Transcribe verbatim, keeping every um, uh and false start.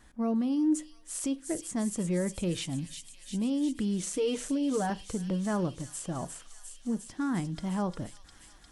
Romaine's secret sense of irritation may be safely left to develop itself, with time to help it.